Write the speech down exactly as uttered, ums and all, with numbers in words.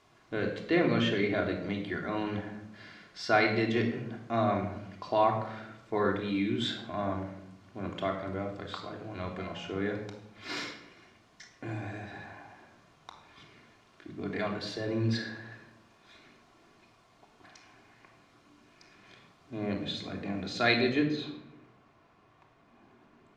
Uh, today I'm going to show you how to make your own side digit um, clock for to use. Um, what I'm talking about, if I slide one open, I'll show you. Uh, if you go down to settings, and we slide down to side digits.